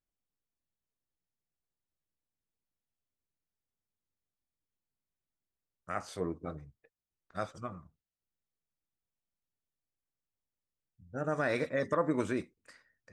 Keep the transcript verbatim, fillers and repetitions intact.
Assolutamente. Ass- no. No, no, ma è, è proprio così.